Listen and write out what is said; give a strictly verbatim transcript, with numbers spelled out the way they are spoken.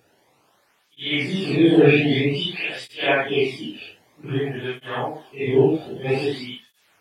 Il existe une œnologie génétique assez caractéristique, d'où les œufs viandes et autres nécessitent